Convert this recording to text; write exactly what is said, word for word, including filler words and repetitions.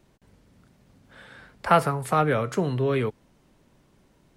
他曾发表众多有